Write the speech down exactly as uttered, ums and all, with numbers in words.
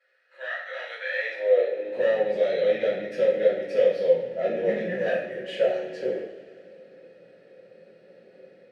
Carl was like, oh, you gotta be tough, you gotta be tough. So I knew I needed to have to get shot too.